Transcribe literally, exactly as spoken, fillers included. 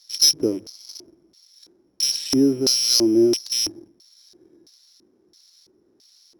Portanto, precisa realmente